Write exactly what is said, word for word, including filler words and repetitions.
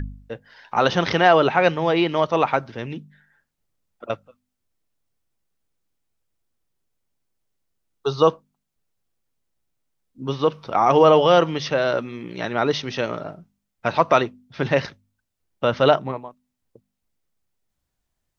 علشان خناقه ولا حاجه، ان هو ايه، ان هو يطلع حد، فاهمني؟ ف- بالظبط. بالظبط، هو لو غير مش ه... يعني معلش مش ه... هتحط عليه في الاخر. ف- فلا ما... ما...